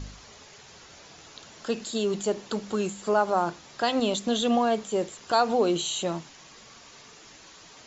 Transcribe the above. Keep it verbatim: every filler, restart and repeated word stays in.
Какие у тебя тупые слова. Конечно же мой отец. Кого еще?